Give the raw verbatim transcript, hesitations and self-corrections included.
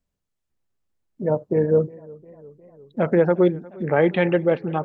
या फिर या फिर ऐसा कोई राइट हैंडेड बैट्समैन